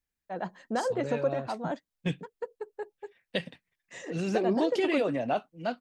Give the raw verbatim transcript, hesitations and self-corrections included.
から、なんでそこでハマる動けるようには な, な,